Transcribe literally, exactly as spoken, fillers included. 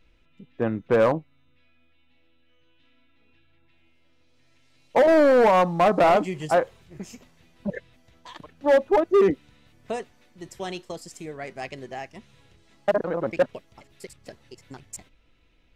Then fail. Oh, um, my bad. You just... I... Roll twenty! Put the twenty closest to your right back in the deck. Six, seven, eight, nine, ten.